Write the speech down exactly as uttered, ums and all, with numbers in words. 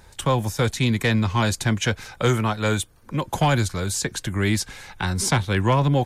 twelve or thirteen again, the highest temperature. Overnight lows not quite as low, six degrees, and Saturday rather more